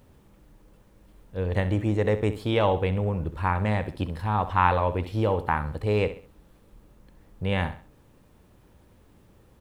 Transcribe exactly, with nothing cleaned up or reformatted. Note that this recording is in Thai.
เออแทนที่พี่จะได้ไปเที่ยวไปนู่นหรือพาแม่ไปกินข้าวพาเราไปเที่ยวต่างประเทศเนี่ย